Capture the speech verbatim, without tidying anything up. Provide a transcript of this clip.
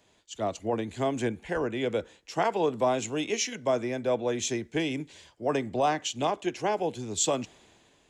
Scott's warning comes in parody of a travel advisory issued by the N double A C P, warning blacks not to travel to the Sunshine